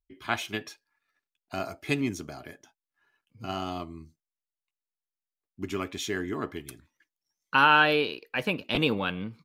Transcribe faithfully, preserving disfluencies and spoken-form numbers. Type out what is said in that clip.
passionate uh, opinions about it. Um, would you like to share your opinion? I I think anyone